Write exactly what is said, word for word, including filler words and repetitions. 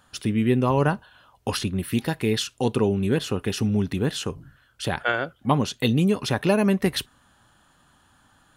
estoy viviendo ahora o significa que es otro universo, que es un multiverso. O sea, uh-huh. vamos, el niño, o sea, claramente exp-